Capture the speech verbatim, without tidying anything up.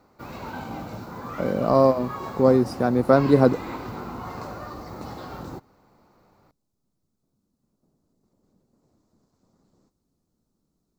اه كويس يعني، فاهم ليه هدف.